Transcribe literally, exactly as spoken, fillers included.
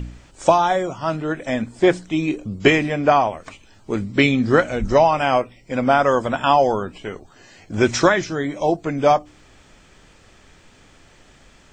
five hundred fifty billion dollars was being dr- drawn out in a matter of an hour or two. The Treasury opened up